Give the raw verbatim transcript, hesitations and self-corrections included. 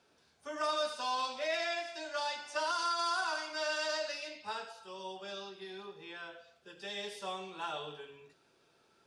For our song is the right time, early in Padstow will you hear the day song loud and